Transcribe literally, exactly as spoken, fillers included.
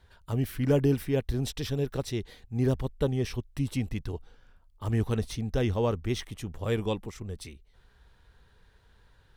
আমি Philadelphia train স্টেশনের কাছে নিরাপত্তা নিয়ে সত্যিই চিন্তিত। আমি ওখানে ছিনতাই হওয়ার বেশ কিছু ভয়ের গল্প শুনেছি।